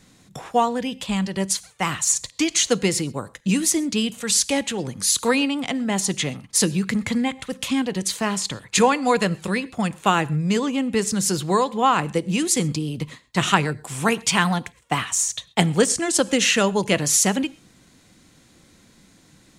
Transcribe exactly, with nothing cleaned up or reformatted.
quality candidates fast. Ditch the busy work. Use Indeed for scheduling, screening, and messaging so you can connect with candidates faster. Join more than three point five million businesses worldwide that use Indeed to hire great talent fast. And listeners of this show will get a seventy